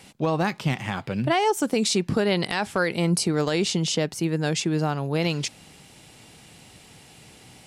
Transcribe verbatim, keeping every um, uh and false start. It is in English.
Well, that can't happen. But I also think she put in effort into relationships, even though she was on a winning.